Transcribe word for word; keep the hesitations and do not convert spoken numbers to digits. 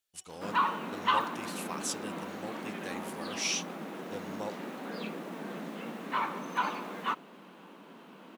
of God, the multifaceted, the multi-diverse, the multi